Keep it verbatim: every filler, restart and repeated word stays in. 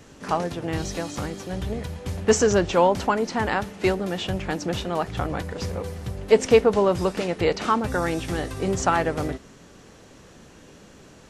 College of Nanoscale Science and Engineering. This is a Joule twenty ten F field emission transmission electron microscope. It's capable of looking at the atomic arrangement inside of a material.